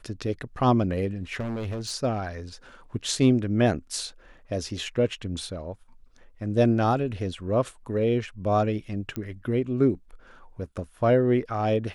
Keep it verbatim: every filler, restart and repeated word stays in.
to take a promenade and show me his size, which seemed immense as he stretched himself, and then knotted his rough grayish body into a great loop with the fiery-eyed